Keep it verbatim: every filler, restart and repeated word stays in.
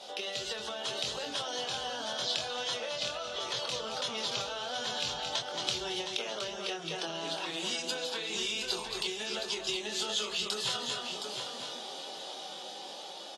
Que se fue el cuento de hadas, luego llegué yo, con, con mi espada, conmigo ella quedó encantada. Espejito, espejito, ¿quién es la que tiene esos ojitos?